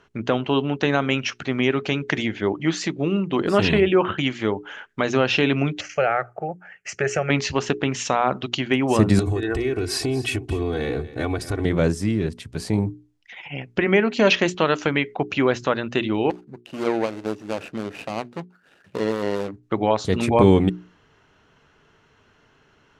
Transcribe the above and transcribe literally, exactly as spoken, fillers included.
Então todo mundo tem na mente o primeiro que é incrível. E o segundo, eu não achei Sim. ele horrível, mas eu achei ele muito fraco, especialmente se você pensar do que veio Você diz antes, o entendeu? roteiro, assim, tipo, é, é uma história meio vazia, tipo assim? Primeiro que eu acho que a história foi meio que copiou a história anterior, o que eu às vezes acho meio chato. É, eu Que gosto, é não gosto. tipo